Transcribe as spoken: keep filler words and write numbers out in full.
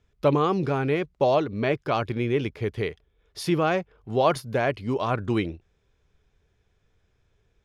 تمام گانے پال میک کارٹنی نے لکھے تھے، سوائے 'what's that you are doing'.